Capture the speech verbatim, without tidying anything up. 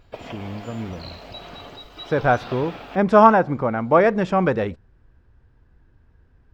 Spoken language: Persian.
شیرینی رو میبینم. سپس گفت امتحانت میکنم، باید نشان بدهی.